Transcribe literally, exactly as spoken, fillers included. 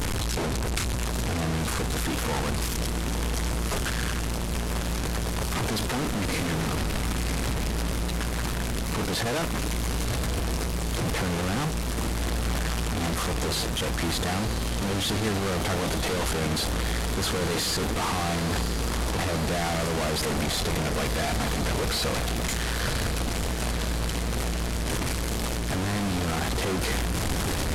And flip the feet forward. At this point, we can put his head up, turn it around, and flip this jet piece down. And you see here where I'm talking about the tail fins. This way they sit behind the head down, otherwise they'd be sticking up like that, and I think that looks silly. And then you uh, take